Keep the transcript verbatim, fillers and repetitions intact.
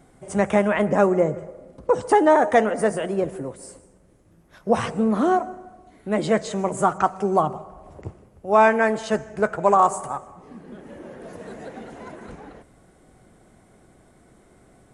تما كانوا عندها ولاد وحتى انا كانوا عزاز عليا الفلوس. واحد النهار ما جاتش مرزاقه الطلابه وانا نشد لك بلاصتها.